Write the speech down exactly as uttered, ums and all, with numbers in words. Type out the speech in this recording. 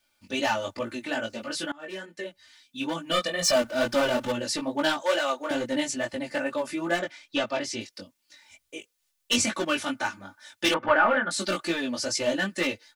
operados, porque claro, te aparece una variante y vos no tenés a, a toda la población vacunada, o la vacuna que tenés las tenés que reconfigurar y aparece esto. Eh, ese es como el fantasma, pero por ahora nosotros ¿qué vemos hacia adelante?